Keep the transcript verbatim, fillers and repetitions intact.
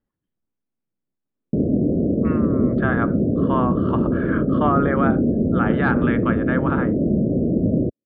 อืมใช่ครับข้อข้อข้อเรียกว่าหลายอย่างเลยกว่าจะได้ไหว้